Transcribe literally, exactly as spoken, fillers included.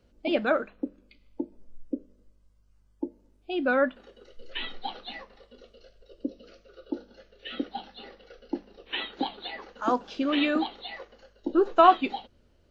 Hey, a bird. Hey, bird. I'll kill you. Who thought you...